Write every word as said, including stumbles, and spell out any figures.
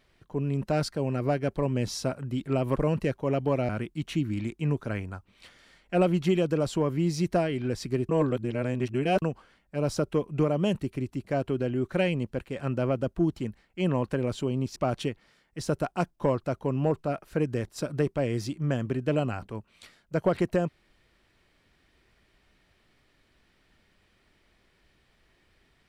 con in tasca una vaga promessa di lavoro pronti a collaborare i civili in Ucraina. Alla vigilia della sua visita, il segretariato della Rendish Giuliano era stato duramente criticato dagli ucraini perché andava da Putin e inoltre la sua iniziativa è stata accolta con molta freddezza dai paesi membri della NATO. Da qualche tempo